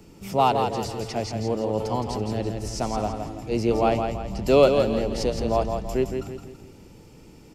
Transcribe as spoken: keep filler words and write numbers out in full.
flood, I just were chasing water all the time, so we needed some other easier way to do it, and it was certainly like drip.